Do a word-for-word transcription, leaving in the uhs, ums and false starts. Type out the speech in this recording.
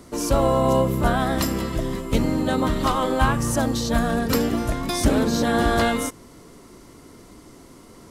So fine, into my heart like sunshine, sunshine.